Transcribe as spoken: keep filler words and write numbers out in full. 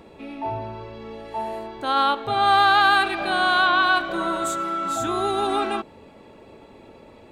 Τα πάρκα τους ζουν